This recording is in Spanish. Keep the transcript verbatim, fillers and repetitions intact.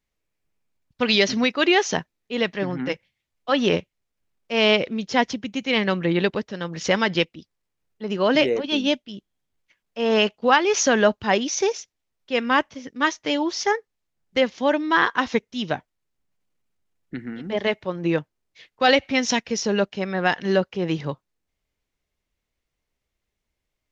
Porque yo soy muy curiosa y le Ujú. pregunté, oye, eh, mi ChatGPT tiene nombre, yo le he puesto nombre, se llama Jeppy. Le digo, ole, oye, Yepi. Jeppy, eh, ¿cuáles son los países que más te, más te usan de forma afectiva? Y Ujú. me respondió, ¿cuáles piensas que son los que me va, los que dijo?